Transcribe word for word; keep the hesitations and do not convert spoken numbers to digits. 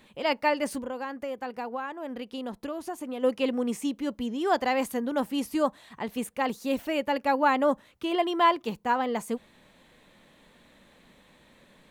El alcalde subrogante de Talcahuano, Enrique Inostroza, señaló que el municipio pidió a través de un oficio al fiscal jefe de Talcahuano que el animal que estaba en la segunda